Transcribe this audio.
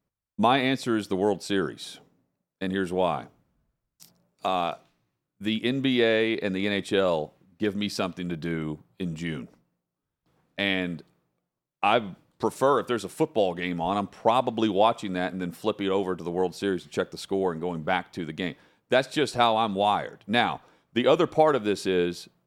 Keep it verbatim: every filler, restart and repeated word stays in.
My answer is the World Series, and here's why. Uh, the N B A and the N H L give me something to do in June. And I prefer, if there's a football game on, I'm probably watching that and then flipping over to the World Series to check the score and going back to the game. That's just how I'm wired. Now, the other part of this is